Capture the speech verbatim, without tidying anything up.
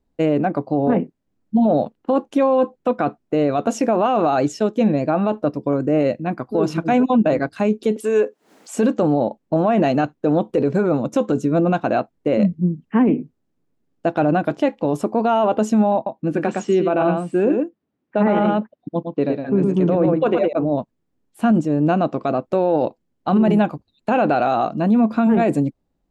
で、なんかこはい。う、もう東京とかって私がわーわー一生懸命頑張ったところで、なんかこう社うんうん。会問題が解決するとも思えないなって思ってる部分もちょっと自分の中であって、うんうん。はい。だからなんか結構そこが私も難しいバランスだはい。なと思ってるんですけど、うんうん。一方でやっぱもうさんじゅうななとかだと、あんまりうん。なんかダラダラ何も考はい。えずに